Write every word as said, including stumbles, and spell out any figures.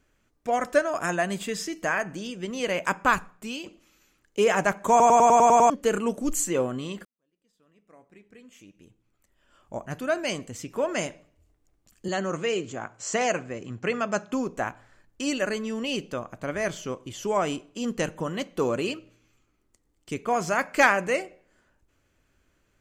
portano alla necessità di venire a patti e ad accordi, interlocuzioni con quelli che sono i propri principi. Oh, naturalmente, siccome la Norvegia serve in prima battuta il Regno Unito attraverso i suoi interconnettori, che cosa accade?